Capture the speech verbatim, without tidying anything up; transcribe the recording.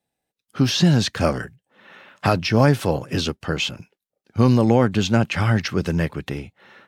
whose sin is covered. How joyful is a person whom the Lord does not charge with iniquity,